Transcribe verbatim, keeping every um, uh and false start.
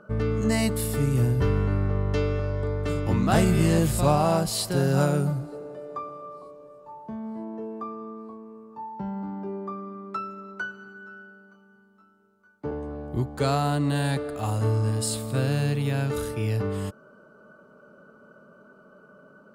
net vir jou, om my weer vas te hou. Hoe kan ek alles vir jou gee?